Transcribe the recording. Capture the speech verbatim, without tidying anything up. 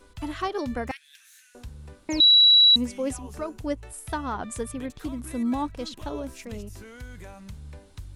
At Heidelberg, I his voice broke with sobs as he repeated some mawkish poetry.